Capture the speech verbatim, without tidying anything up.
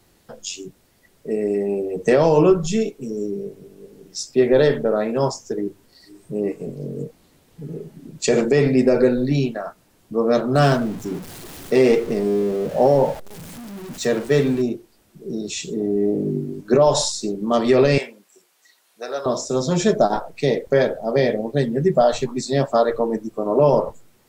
eh, teologi eh, spiegherebbero ai nostri eh, eh, cervelli da gallina, governanti e eh, o cervelli eh, grossi ma violenti della nostra società, che per avere un regno di pace bisogna fare come dicono loro.